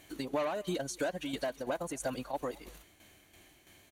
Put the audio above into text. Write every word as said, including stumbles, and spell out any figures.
the variety and strategy that the weapon system incorporated.